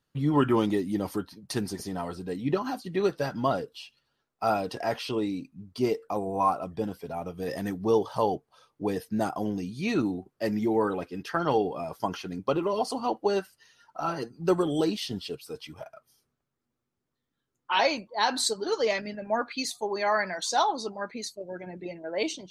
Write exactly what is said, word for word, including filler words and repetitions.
you were doing it, you know, for ten, sixteen hours a day. You don't have to do it that much uh, to actually get a lot of benefit out of it. And it will help with not only you and your like internal uh, functioning, but it'll also help with uh, the relationships that you have. I absolutely. I mean, the more peaceful we are in ourselves, the more peaceful we're going to be in relationships.